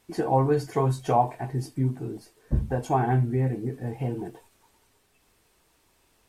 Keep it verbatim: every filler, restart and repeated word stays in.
Peter always throws chalk at his pupils, that's why I'm wearing a helmet.